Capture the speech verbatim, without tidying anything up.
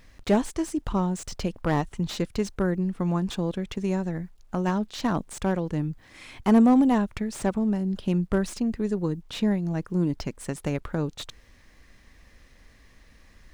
Just as he paused to take breath and shift his burden from one shoulder to the other, a loud shout startled him, and a moment after several men came bursting through the wood, cheering like lunatics as they approached.